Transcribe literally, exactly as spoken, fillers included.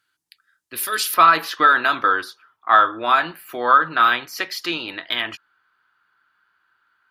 The first five square numbers are one, four, nine, sixteen, and